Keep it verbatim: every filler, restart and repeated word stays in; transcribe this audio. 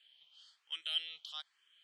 und dann drei